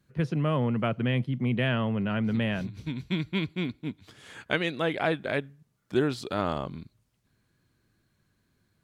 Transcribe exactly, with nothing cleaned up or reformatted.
piss and moan about the man keep me down when I'm the man. I mean, like I, I, there's, um,